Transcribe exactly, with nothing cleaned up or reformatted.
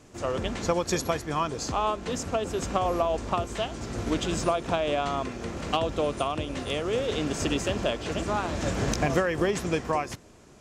Sorry again? So what's this place behind us? Um, this place is called Lau Pa Sat, which is like a um, outdoor dining area in the city centre actually. Right. And very reasonably priced.